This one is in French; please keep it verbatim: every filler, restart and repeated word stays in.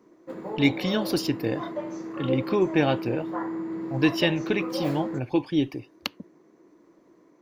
Les clients sociétaires, les coopérateurs, en détiennent collectivement la propriété.